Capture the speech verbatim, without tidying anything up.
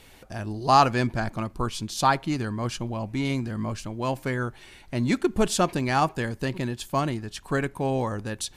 a lot of impact on a person's psyche, their emotional well-being, their emotional welfare. And you could put something out there thinking it's funny, that's critical, or that's